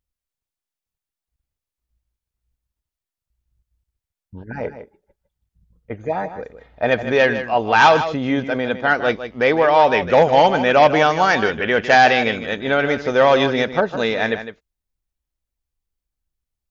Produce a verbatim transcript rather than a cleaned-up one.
Right. Exactly. And if they're allowed to use, I mean, apparently, like, they were all, they'd go home and they'd all be online doing video chatting and, and you know what I mean? So they're all using it personally. And if